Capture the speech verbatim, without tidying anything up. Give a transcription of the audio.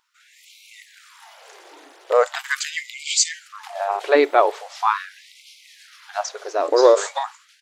Uh, continue. Uh, play Battlefield five. That's because that was. What about